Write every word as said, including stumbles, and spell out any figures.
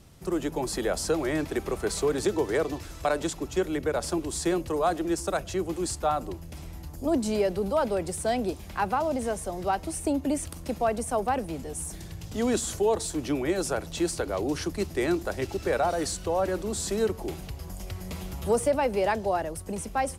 Centro de conciliação entre professores e governo para discutir liberação do Centro Administrativo do Estado. No dia do doador de sangue, a valorização do ato simples que pode salvar vidas. E o esforço de um ex-artista gaúcho que tenta recuperar a história do circo. Você vai ver agora os principais